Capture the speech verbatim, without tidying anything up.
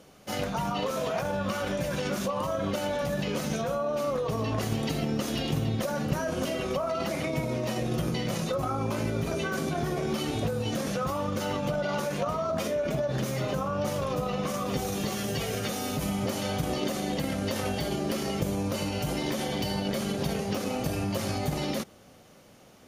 I will have a disappointment to know. Got nothing for me, so I will disappear. If you don't know what I go, you let me know.